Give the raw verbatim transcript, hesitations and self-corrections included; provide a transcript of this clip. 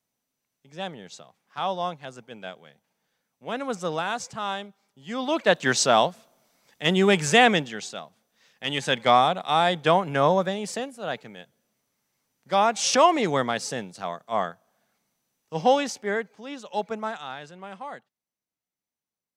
Examine yourself. How long has it been that way? When was the last time you looked at yourself and you examined yourself? And you said, God, I don't know of any sins that I commit. God, show me where my sins are. The Holy Spirit, please open my eyes and my heart.